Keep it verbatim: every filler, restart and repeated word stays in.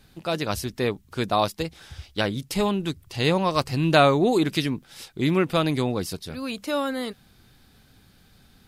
까지 갔을 때 그 나왔을 때 야 이태원도 대형화가 된다고 이렇게 좀 의문을 표하는 경우가 있었죠. 그리고 이태원은